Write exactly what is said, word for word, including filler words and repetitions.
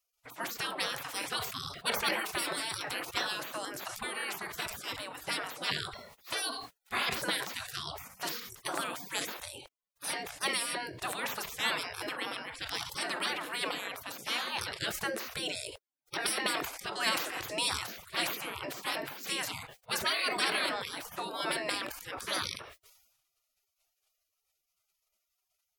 We're still relatively hopeful. What's on her family and their fellow felon supporters are kept happy with them as well. So, perhaps not so cold, but a little frustrating. And, and then, divorce was common in the Roman Republic, and the rate of remarriage was very and often speedy. A man named Publius Aeneas, Quaestor and friend of Caesar, was married later in life to a woman named Pompeia.